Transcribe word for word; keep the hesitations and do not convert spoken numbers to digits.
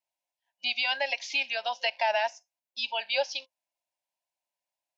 Vivió en el exilio dos décadas y volvió cinco